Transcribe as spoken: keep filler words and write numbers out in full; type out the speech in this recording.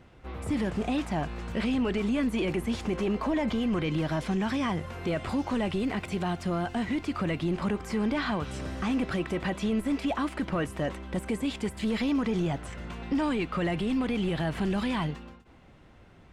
Sie wirken älter. Remodellieren Sie Ihr Gesicht mit dem Kollagenmodellierer von L'Oreal. Der Pro-Kollagen-Aktivator erhöht die Kollagenproduktion der Haut. Eingeprägte Partien sind wie aufgepolstert. Das Gesicht ist wie remodelliert. Neue Kollagenmodellierer von L'Oreal.